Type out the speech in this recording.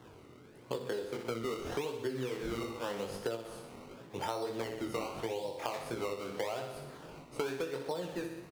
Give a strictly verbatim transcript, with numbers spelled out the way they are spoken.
Okay, so then do a short video here on the steps of how we make this actual epoxy resin glass. So you take a blanket